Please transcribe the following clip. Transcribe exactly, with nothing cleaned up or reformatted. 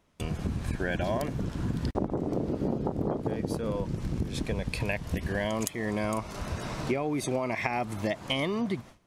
thread on. Okay, so I'm just gonna connect the ground here now. You always want to have the end